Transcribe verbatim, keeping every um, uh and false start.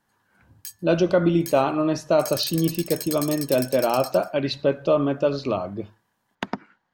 La giocabilità non è stata significativamente alterata rispetto a Metal Slug.